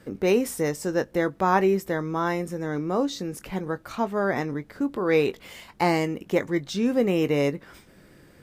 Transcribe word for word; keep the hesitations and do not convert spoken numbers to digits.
basis so that their bodies, their minds, and their emotions can recover and recuperate and get rejuvenated